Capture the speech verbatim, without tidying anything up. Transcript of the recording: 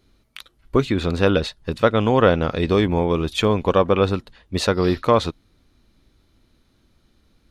Põhjus on selles, et väga noorena ei toimu ovulatsioon korrapäraselt, mis aga võib kaasa